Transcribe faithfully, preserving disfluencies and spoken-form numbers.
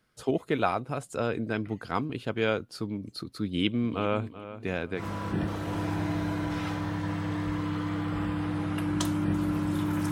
hochgeladen hast äh, in deinem Programm. Ich habe ja zum, zu, zu jedem äh, der, der